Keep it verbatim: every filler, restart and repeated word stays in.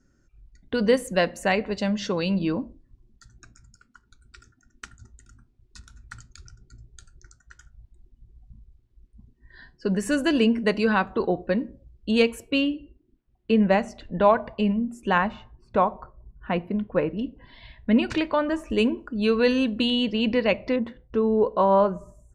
to this website which I'm showing you. So this is the link that you have to open, expinvest.in slash stock hyphen query. When you click on this link, you will be redirected to a